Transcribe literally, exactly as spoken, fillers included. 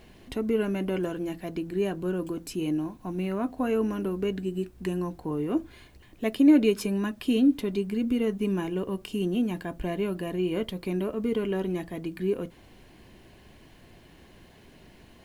to biro medo lor nyaka digri aboro gotieno, omiyo wakwayou mondo ubed gi gik geng'o koyo, lakini odiechieng' ma kiny to digri biro dhi malo okinyi nyaka prariyo gariyo to kendo obiro lor nyaka digri